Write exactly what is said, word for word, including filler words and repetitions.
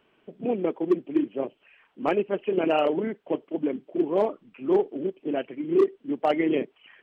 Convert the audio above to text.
Pour le monde dans la commune Plaisance, manifester dans la rue contre problème courant, de l'eau, route et la trier, il n'y a pas gagné.